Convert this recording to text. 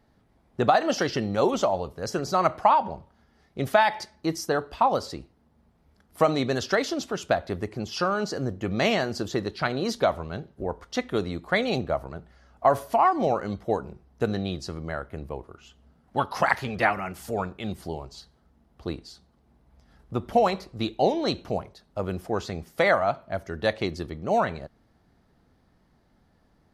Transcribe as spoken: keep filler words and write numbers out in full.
The Biden administration knows all of this, and it's not a problem. In fact, it's their policy. From the administration's perspective, the concerns and the demands of, say, the Chinese government, or particularly the Ukrainian government, are far more important than the needs of American voters. We're cracking down on foreign influence. Please. The point, the only point of enforcing FARA after decades of ignoring it,